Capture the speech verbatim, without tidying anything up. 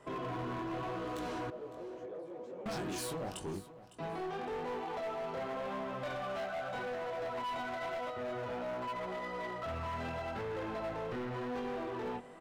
Les sons entre eux.